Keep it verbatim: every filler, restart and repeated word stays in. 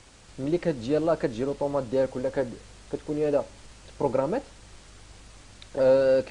ملي كتجي يلاه كتجي لوطومات ديالك ولا كتكوني هذا بروغرامات